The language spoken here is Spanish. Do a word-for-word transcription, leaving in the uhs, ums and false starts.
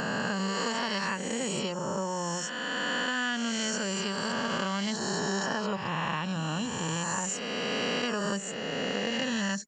no les doy ciertos patrones, pues buscas lo que haces, pero pues terminas